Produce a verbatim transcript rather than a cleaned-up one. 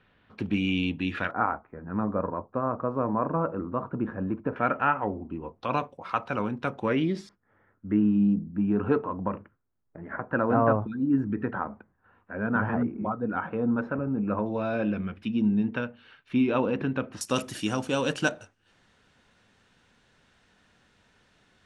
بي بيفرقعك. يعني انا جربتها كذا مرة، الضغط بيخليك تفرقع وبيوترك، وحتى لو انت كويس بي بيرهقك برضه. يعني حتى لو انت اه، كويس بتتعب. يعني انا ده احيانا في حقيقي. بعض الاحيان مثلا اللي هو لما بتيجي ان انت في اوقات انت بتستارت فيها وفي اوقات لا.